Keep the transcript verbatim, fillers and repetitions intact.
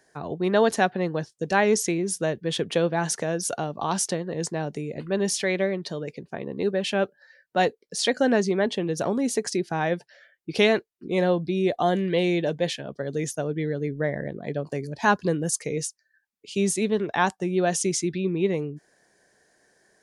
Uh, we know what's happening with the diocese, that Bishop Joe Vasquez of Austin is now the administrator until they can find a new bishop. But Strickland, as you mentioned, is only sixty-five. You can't, you know, be unmade a bishop, or at least that would be really rare, and I don't think it would happen in this case. He's even at the U S C C B meeting.